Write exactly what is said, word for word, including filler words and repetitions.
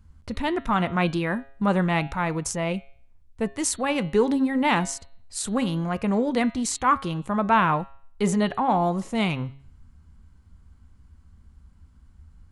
Depend upon it, my dear, Mother Magpie would say, that this way of building your nest, swinging like an old empty stocking from a bough, isn't at all the thing.